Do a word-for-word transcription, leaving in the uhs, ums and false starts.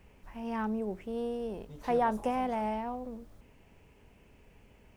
พยายามอยู่พี่พยายามแก้แล้ว